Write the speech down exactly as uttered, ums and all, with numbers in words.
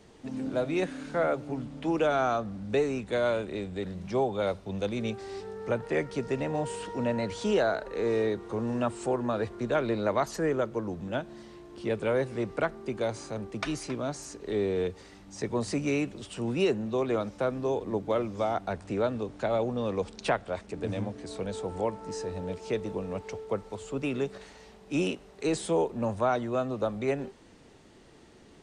La vieja cultura védica eh, del yoga, Kundalini, plantea que tenemos una energía eh, con una forma de espiral en la base de la columna que a través de prácticas antiquísimas eh, se consigue ir subiendo, levantando, lo cual va activando cada uno de los chakras que tenemos, que son esos vórtices energéticos en nuestros cuerpos sutiles, y eso nos va ayudando también